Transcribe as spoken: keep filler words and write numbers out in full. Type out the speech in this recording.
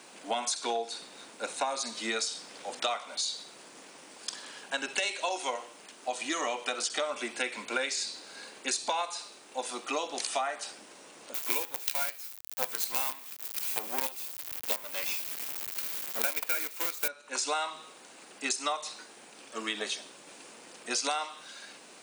once called a thousand years of darkness. And the takeover of Europe that is currently taking place is part of a global fight, a global fight of Islam for world domination. And let me tell you first that Islam is not a religion. Islam